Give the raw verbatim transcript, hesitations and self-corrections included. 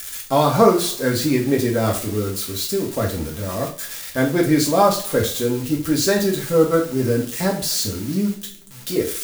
Our host, as he admitted afterwards, was still quite in the dark, and with his last question he presented Herbert with an absolute gift.